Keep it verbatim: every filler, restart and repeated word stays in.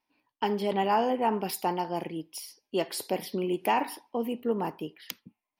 En general eren bastant aguerrits i experts militars o diplomàtics.